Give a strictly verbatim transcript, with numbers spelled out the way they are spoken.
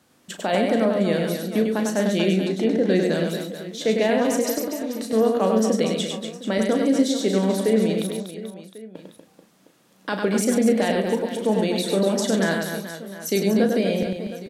de quarenta e nove anos, e o passageiro, de trinta e dois anos, chegaram a ser socorridos no local do acidente, mas não resistiram aos ferimentos. A Polícia Militar e o Corpo de Bombeiros foram acionados. Segundo a P M,